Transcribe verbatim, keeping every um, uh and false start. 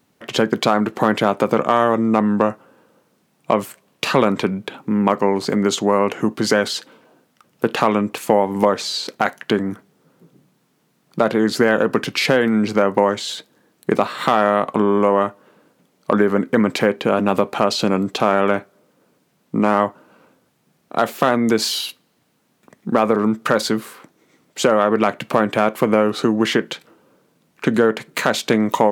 to take the time to point out that there are a number of talented muggles in this world who possess the talent for voice acting. That is, they are able to change their voice, either higher or lower, or even imitate another person entirely. Now, I find this rather impressive, so I would like to point out for those who wish it to go to casting call